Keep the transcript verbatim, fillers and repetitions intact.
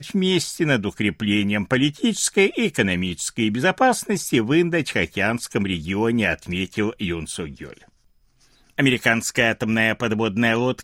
вместе над укреплением политической и экономической безопасности в Индо-Тихоокеанском регионе, отметил Юн Су Гёль. Американская атомная подводная лодка